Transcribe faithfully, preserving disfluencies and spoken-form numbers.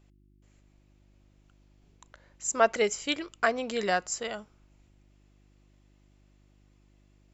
смотреть фильм аннигиляция